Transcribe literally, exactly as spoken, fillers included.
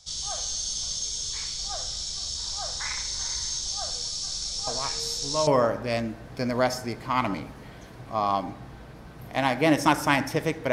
A lot slower than, than the rest of the economy. Um, and again, it's not scientific, but